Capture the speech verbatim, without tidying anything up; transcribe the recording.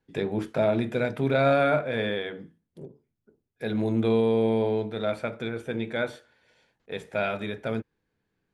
¿Te gusta la literatura? Eh, el mundo de las artes escénicas está directamente